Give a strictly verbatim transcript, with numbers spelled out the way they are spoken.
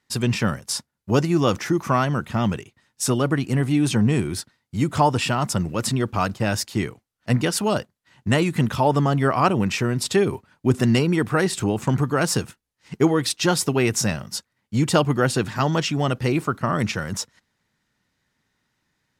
of insurance. Whether you love true crime or comedy, celebrity interviews or news, you call the shots on what's in your podcast queue. And guess what? Now you can call them on your auto insurance too with the Name Your Price tool from Progressive. It works just the way it sounds. You tell Progressive how much you want to pay for car insurance,